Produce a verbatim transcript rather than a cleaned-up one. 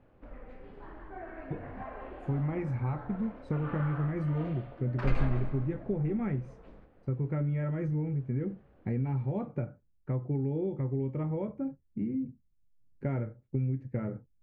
Foi mais rápido, só que o caminho foi mais longo. Tanto que assim, ele podia correr mais, só que o caminho era mais longo, entendeu? Aí na rota, calculou, calculou outra rota e, cara, ficou muito caro.